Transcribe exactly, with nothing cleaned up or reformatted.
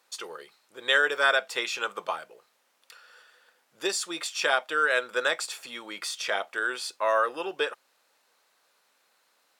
story, the narrative adaptation of the Bible. This week's chapter and the next few weeks' chapters are a little bit